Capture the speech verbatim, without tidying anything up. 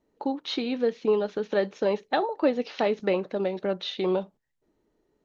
cultiva, assim, nossas tradições. É uma coisa que faz bem também para a autoestima.